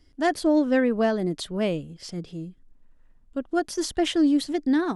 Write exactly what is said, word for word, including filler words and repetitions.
"That's all very well in its way," said he. "But what's the special use of it now?